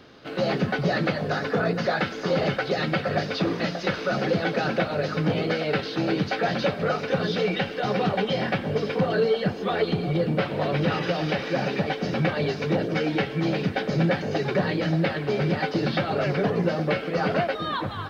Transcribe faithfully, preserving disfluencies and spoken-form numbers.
Я не такой, как все. Я не хочу этих проблем, которых мне не решить. Хочу просто жить, это во мне условия свои. И наполнял темной краской мои светлые дни, наседая на меня тяжелым грузом прямо.